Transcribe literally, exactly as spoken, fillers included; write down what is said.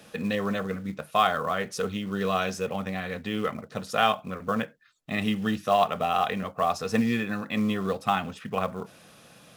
and they were never going to beat the fire, right? So he realized that the only thing I got to do, I'm going to cut this out, I'm going to burn it. And he rethought about, you know, process, and he did it in, in near real time, which people have